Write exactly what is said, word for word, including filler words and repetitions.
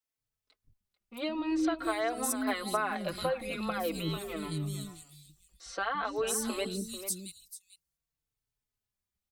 Wiem nsakae ho nkaeba a efa wiem a ebi nwuno. Saa a wo ntumi